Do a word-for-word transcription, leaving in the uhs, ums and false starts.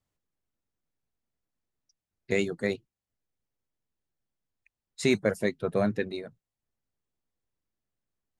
Ok, ok. Sí, perfecto, todo entendido.